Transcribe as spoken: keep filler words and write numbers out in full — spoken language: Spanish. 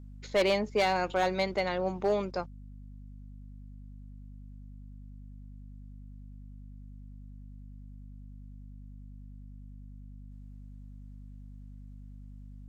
diferencia realmente en algún punto.